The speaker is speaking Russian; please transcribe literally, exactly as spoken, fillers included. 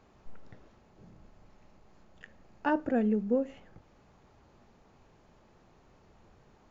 а про любовь